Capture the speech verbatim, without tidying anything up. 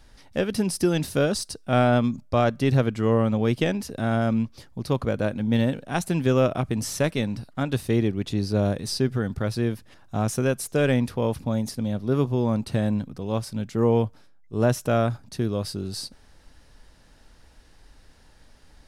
Everton still in first, um, but did have a draw on the weekend. Um, we'll talk about that in a minute. Aston Villa up in second, undefeated, which is uh, is super impressive. Uh, so that's thirteen, twelve points. Then we have Liverpool on ten with a loss and a draw. Leicester, two losses.